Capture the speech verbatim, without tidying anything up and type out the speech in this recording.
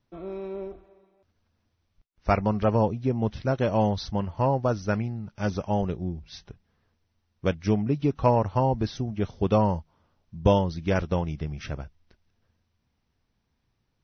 فرمانروایی مطلق آسمانها و زمین از آن اوست و جمله کارها به سوی خدا بازگردانیده می شود.